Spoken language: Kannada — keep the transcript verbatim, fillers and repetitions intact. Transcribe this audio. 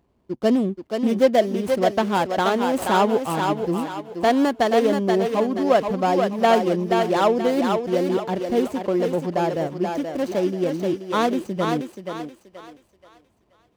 ಶುಕನು ನಿಜದಲ್ಲಿ ಸ್ವತಃ ತಾನೇ ಸಾವು ಆಗಿದ್ದು ತನ್ನ ತಲೆಯನ್ನು ಹೌದು ಅಥವಾ ಇಲ್ಲ ಎಂದು ಯಾವುದೇ ರೀತಿಯಲ್ಲಿ ಅರ್ಥೈಸಿಕೊಳ್ಳಬಹುದಾದ ವಿಚಿತ್ರ ಶೈಲಿಯಲ್ಲಿ ಆಡಿಸಿದನು.